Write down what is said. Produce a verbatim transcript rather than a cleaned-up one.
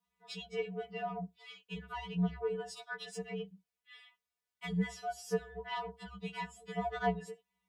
T J window, inviting Larry, let's participate. And this was so out because then I was